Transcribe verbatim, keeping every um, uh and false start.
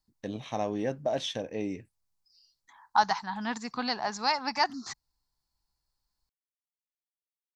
الحلويات بقى الشرقية. اه، ده احنا هنرضي كل الأذواق بجد.